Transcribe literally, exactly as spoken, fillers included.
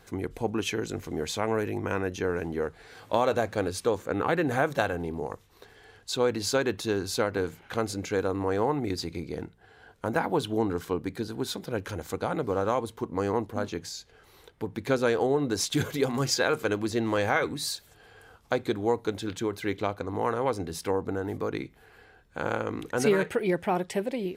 from your publishers and from your songwriting manager and your all of that kind of stuff. And I didn't have that anymore. So I decided to sort of concentrate on my own music again. And that was wonderful because it was something I'd kind of forgotten about. I'd always put my own projects, but because I owned the studio myself and it was in my house, I could work until two or three o'clock in the morning. I wasn't disturbing anybody. Um, and so your, I, your productivity